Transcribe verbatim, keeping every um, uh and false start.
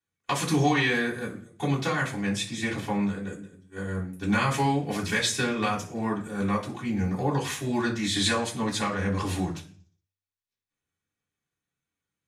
Af en toe hoor je uh, commentaar van mensen die zeggen van uh, de, de, de NAVO of het Westen laat, oor, uh, laat Oekraïne een oorlog voeren die ze zelf nooit zouden hebben gevoerd.